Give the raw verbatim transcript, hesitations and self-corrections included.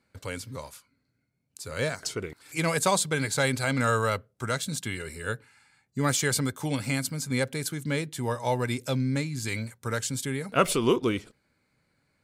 and playing some golf. So, yeah. It's fitting. You know, it's also been an exciting time in our uh, production studio here. You want to share some of the cool enhancements and the updates we've made to our already amazing production studio? Absolutely.